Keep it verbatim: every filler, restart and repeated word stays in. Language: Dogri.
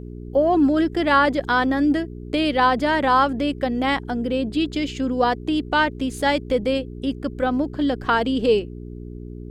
ओह् मुल्क राज आनंद ते राजा राव दे कन्नै अंग्रेजी च शुरुआती भारती साहित्य दे इक प्रमुख लखारी हे।